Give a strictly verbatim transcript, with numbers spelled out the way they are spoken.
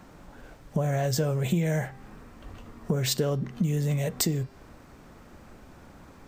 Whereas over here, we're still using it to